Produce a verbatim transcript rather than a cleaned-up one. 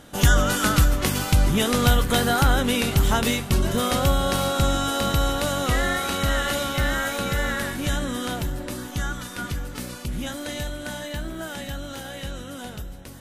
يلا القدامي حبيبته